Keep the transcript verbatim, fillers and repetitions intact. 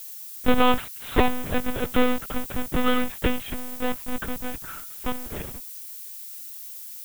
The last song in the Blue Contemporary Station was Connect Sunday.